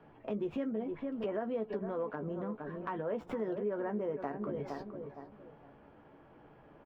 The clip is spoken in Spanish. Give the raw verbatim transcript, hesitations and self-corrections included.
En diciembre, diciembre quedó abierto un nuevo camino al oeste del río Grande de Tárcoles.